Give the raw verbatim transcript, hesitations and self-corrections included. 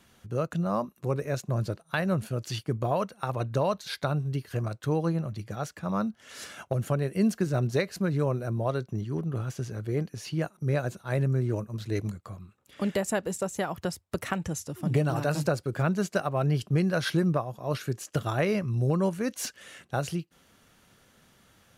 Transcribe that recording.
Birkenau wurde erst neunzehnhunderteinundvierzig gebaut, aber dort standen die Krematorien und die Gaskammern. Und von den insgesamt sechs Millionen ermordeten Juden, du hast es erwähnt, ist hier mehr als eine Million ums Leben gekommen. Und deshalb ist das ja auch das bekannteste von den Genau, Lagern. Das ist das bekannteste, aber nicht minder schlimm war auch Auschwitz drei, Monowitz. Das liegt